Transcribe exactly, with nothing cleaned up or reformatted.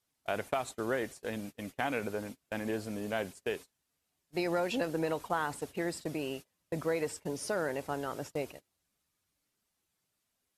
at a faster rate in, in Canada than it, than it is in the United States. The erosion of the middle class appears to be the greatest concern, if I'm not mistaken.